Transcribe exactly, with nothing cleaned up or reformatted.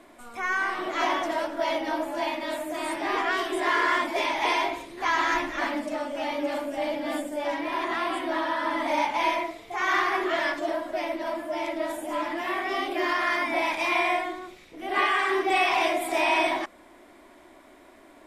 Tan Ancho bueno, bueno, sana izade el. Tan Ancho bueno, bueno, sana izade el. Tan Ancho bueno, bueno, sana izade el. Grande el ser.